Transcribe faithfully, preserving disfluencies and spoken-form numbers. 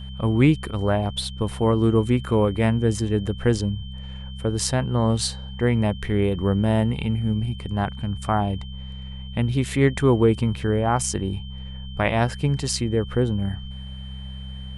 A week elapsed before Ludovico again visited the prison, for the sentinels during that period were men in whom he could not confide, and he feared to awaken curiosity by asking to see their prisoner.